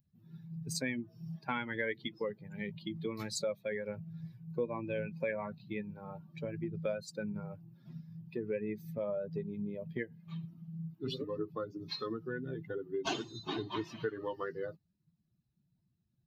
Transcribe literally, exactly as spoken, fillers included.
at the same time, I got to keep working. I got to keep doing my stuff. I got to go down there and play hockey and uh, try to be the best and uh, get ready if uh, they need me up here. There's some butterflies in the stomach right now. You're kind of anticipating what might happen.